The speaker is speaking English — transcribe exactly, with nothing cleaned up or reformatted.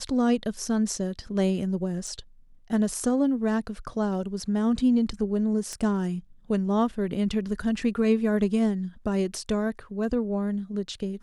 The light of sunset lay in the west, and a sullen rack of cloud was mounting into the windless sky when Lawford entered the country graveyard again by its dark, weather-worn lich gate.